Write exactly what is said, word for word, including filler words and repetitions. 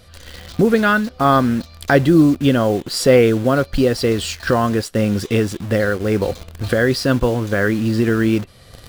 Moving on, um, I do, you know, say one of P S A's strongest things is their label. Very simple, very easy to read.